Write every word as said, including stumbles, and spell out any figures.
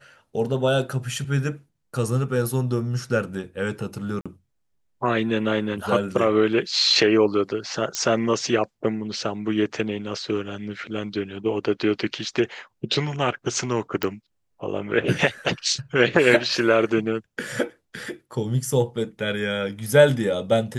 Orada bayağı kapışıp edip kazanıp en son dönmüşlerdi. Evet, hatırlıyorum. Aynen aynen. Hatta Güzeldi. böyle şey oluyordu. Sen, sen nasıl yaptın bunu? Sen bu yeteneği nasıl öğrendin falan dönüyordu. O da diyordu ki işte kutunun arkasını okudum falan böyle. Böyle bir şeyler dönüyordu. Komik sohbetler ya. Güzeldi ya. Ben